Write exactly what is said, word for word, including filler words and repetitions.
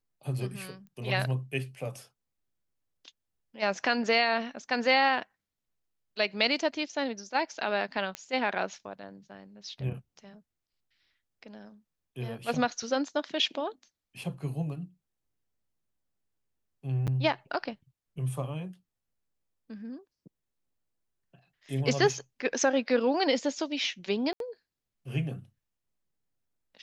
Also ich, Mhm. dann ist Ja, man echt platt. ja, es kann sehr, es kann sehr, like, meditativ sein, wie du sagst, aber er kann auch sehr herausfordernd sein. Das stimmt, Ja, ja, genau. ja, Ja. ich Was habe machst du sonst noch für Sport? ich hab gerungen mm, Ja, okay. im Verein. Mhm. Irgendwann Ist habe das, ich ge- sorry, gerungen, ist das so wie Schwingen? Ringen.